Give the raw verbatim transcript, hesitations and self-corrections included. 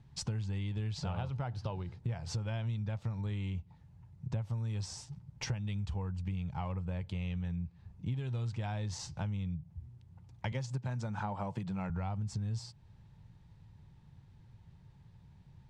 It's Thursday either, so no, hasn't practiced all week. Yeah, so that I mean definitely, definitely is trending towards being out of that game. And either of those guys, I mean, I guess it depends on how healthy Denard Robinson is.